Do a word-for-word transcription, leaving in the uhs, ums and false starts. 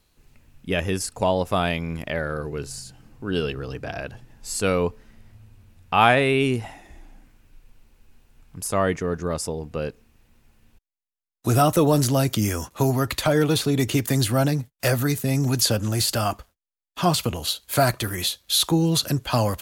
Yeah, his qualifying error was really, really bad. So I, I'm sorry, George Russell, but without the ones like you, who work tirelessly to keep things running, everything would suddenly stop. Hospitals, factories, schools, and power